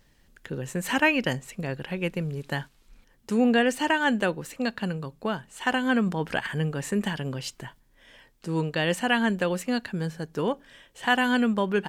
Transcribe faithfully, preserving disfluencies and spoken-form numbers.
그것은 사랑이란 생각을 하게 됩니다. 누군가를 사랑한다고 생각하는 것과 사랑하는 법을 아는 것은 다른 것이다. 누군가를 사랑한다고 생각하면서도 사랑하는 법을